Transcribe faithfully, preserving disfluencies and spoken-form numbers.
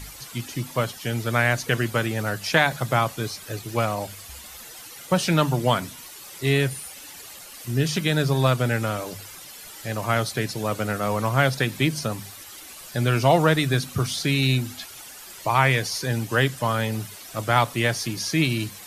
ask you two questions, and I ask everybody in our chat about this as well. Question number one, if Michigan is eleven and oh and Ohio State's eleven and oh and Ohio State beats them, and there's already this perceived bias and grapevine about the S E C,